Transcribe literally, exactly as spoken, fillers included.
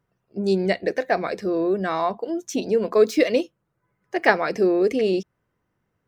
nhìn nhận được tất cả mọi thứ nó cũng chỉ như một câu chuyện ấy. Tất cả mọi thứ thì